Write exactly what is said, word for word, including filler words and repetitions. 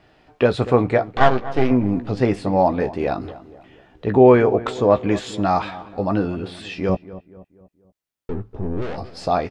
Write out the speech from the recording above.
Så funkar allting precis som vanligt igen. Det går ju också att lyssna om man nu gör på sajt.